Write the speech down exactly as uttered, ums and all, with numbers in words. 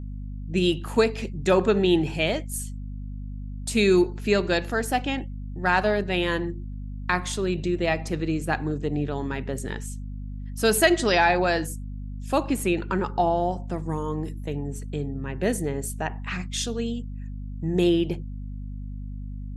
the quick dopamine hits to feel good for a second rather than actually do the activities that move the needle in my business. So essentially, I was focusing on all the wrong things in my business that actually made